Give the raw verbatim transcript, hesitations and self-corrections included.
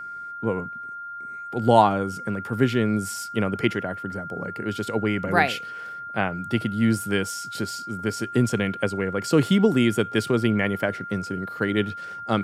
uh, laws and like provisions, you know, the Patriot Act, for example, like it was just a way by right. which um, they could use this just this incident as a way of like. So he believes that this was a manufactured incident created um,